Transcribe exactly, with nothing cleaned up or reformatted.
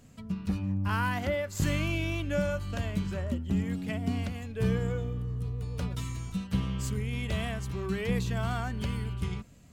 I have seen the things that you can do. Sweet inspiration you